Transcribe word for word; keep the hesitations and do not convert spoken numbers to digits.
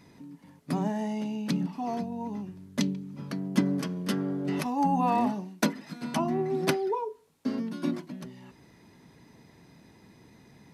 my home. Oh, oh, oh.